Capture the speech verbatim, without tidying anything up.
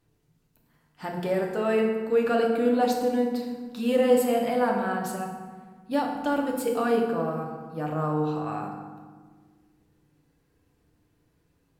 Hän kertoi, kuinka oli kyllästynyt kiireiseen elämäänsä ja tarvitsi aikaa ja rauhaa.